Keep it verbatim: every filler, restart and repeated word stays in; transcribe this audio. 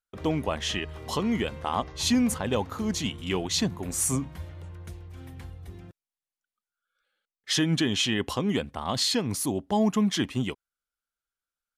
东莞市鹏远达新材料科技有限公司。深圳市鹏远达像素包装制品有